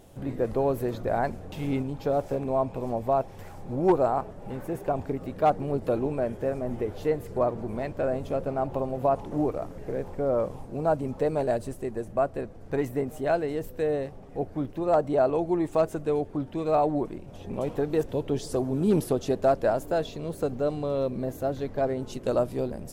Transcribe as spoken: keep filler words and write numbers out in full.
de douăzeci de ani și niciodată nu am promovat ura. Bineînțeles că am criticat multă lume în termeni decenți cu argumente, dar niciodată n-am promovat ura. Cred că una din temele acestei dezbateri prezidențiale este o cultură a dialogului față de o cultură a urii. Și noi trebuie totuși să unim societatea asta și nu să dăm mesaje care incită la violență.